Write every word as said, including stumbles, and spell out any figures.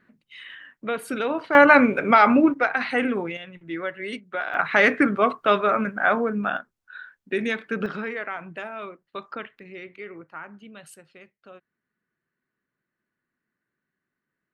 بس اللي هو فعلًا معمول بقى حلو، يعني بيورّيك بقى حياة البطة بقى من أول ما الدنيا بتتغيّر عندها وتفكّر تهاجر وتعدّي مسافات.